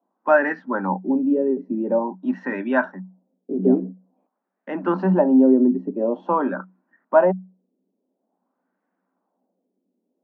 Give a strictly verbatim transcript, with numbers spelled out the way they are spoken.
padres, bueno, un día decidieron irse de viaje, ¿ya? Ujú. Entonces la niña obviamente se quedó sola. Para